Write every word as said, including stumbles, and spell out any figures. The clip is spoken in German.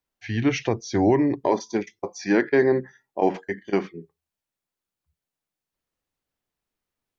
viele Stationen aus den Spaziergängen aufgegriffen.